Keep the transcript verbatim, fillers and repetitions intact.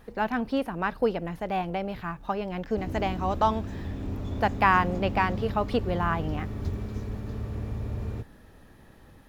แล้วทางพี่สามารถคุยกับนักแสดงได้ไหมคะเพราะอย่างนั้นคือนักแสดงเขาก็ต้องจัดการในการที่เขาผิดเวลาอย่างเงี้ย